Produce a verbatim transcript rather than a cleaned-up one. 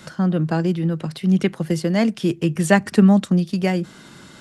En train de me parler d'une opportunité professionnelle qui est exactement ton ikigai.